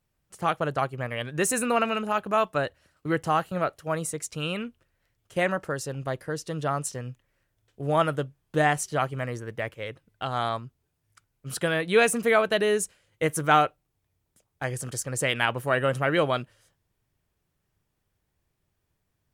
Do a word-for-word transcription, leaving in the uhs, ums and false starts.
to talk about a documentary. And this isn't the one I'm going to talk about, but we were talking about twenty sixteen. Camera Person by Kirsten Johnston. One of the best documentaries of the decade. Um, I'm just going to... You guys can figure out what that is. It's about... I guess I'm just going to say it now before I go into my real one.